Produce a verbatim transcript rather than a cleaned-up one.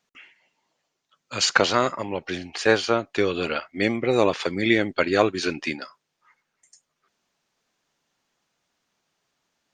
Es casà amb la princesa Teodora, membre de la família imperial bizantina.